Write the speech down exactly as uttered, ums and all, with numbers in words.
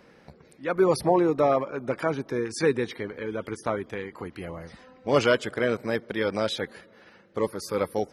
Ja bih vas molio da, da kažete sve dečke da predstavite koji pjevaju. Može, ja ću krenuti najprije od našeg profesora folklora